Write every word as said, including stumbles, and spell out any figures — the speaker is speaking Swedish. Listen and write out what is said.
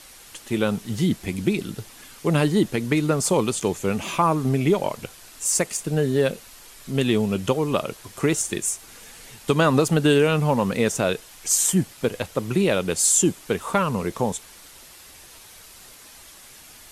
till en JPEG-bild. Och den här JPEG-bilden såldes då för en halv miljard. sextionio miljoner dollar på Christie's. De enda som är dyrare än honom är så här superetablerade superstjärnor i konst.